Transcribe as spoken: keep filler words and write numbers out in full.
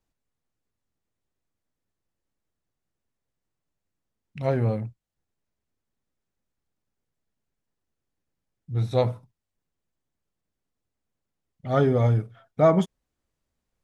ايوه ايوه، بالظبط. ايوه ايوه. لا بص،